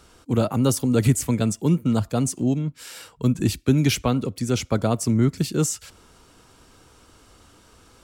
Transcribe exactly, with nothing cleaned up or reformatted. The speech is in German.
Oder andersrum, da geht es von ganz unten nach ganz oben. Und ich bin gespannt, ob dieser Spagat so möglich ist.